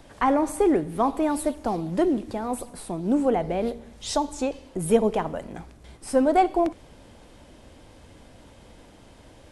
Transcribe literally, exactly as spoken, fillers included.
a lancé le vingt et un septembre deux mille quinze son nouveau label Chantier Zéro Carbone. Ce modèle compte